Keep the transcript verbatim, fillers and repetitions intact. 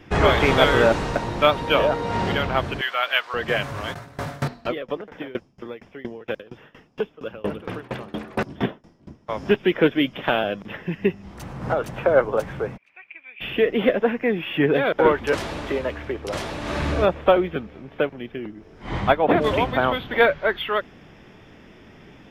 Right, so that's done. Yeah. We don't have to do that ever again, right? Yeah, but let's do it for like three more times. Just for the hell of it. Um, Just because we can. That was terrible X P. Shit, yeah, that gives shit. Yeah, or just G N X P for that. A thousand and seventy-two. I got yeah, fourteen pounds. Aren't we supposed to get extra